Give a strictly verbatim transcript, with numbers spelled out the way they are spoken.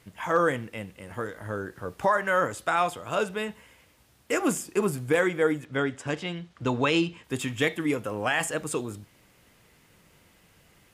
her and, and, and her, her, her partner, her spouse, her husband. It was it was very, very, very touching. The way the trajectory of the last episode was